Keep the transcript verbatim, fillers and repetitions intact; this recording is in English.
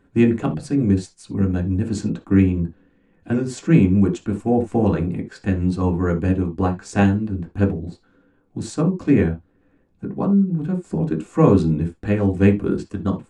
The encompassing mists were a magnificent green, and the stream, which before falling extends over a bed of black sand and pebbles, was so clear that one would have thought it frozen if pale vapours did not